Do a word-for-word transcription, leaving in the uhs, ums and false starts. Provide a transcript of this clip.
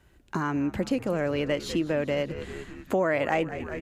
um, particularly that she voted for it. I